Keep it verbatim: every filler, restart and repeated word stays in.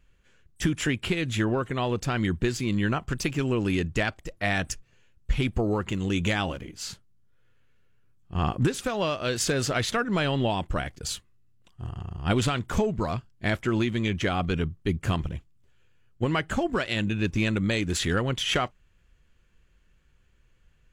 Two tree kids, you're working all the time, you're busy, and you're not particularly adept at paperwork and legalities. Uh, this fella uh, says, I started my own law practice. Uh, I was on COBRA after leaving a job at a big company. When my COBRA ended at the end of May this year, I went to shop